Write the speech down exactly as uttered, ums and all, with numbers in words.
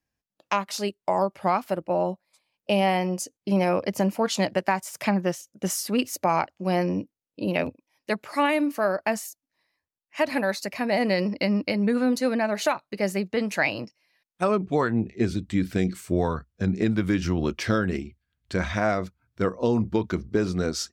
actually are profitable. And, you know, it's unfortunate, but that's kind of this, the sweet spot when, you know, they're prime for us headhunters to come in and, and, and move them to another shop because they've been trained. How important is it, do you think, for an individual attorney to have their own book of business